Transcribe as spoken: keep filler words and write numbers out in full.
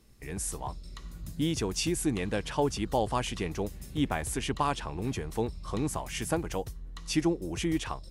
人死亡。一九七四年的超级爆发事件中，一百四十八场龙卷风横扫十三个州，其中五十余场